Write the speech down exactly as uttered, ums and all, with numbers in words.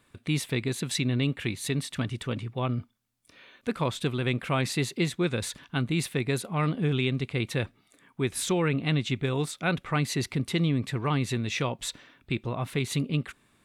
These figures have seen an increase since twenty twenty-one. The cost of living crisis is with us, and these figures are an early indicator. With soaring energy bills and prices continuing to rise in the shops, people are facing increased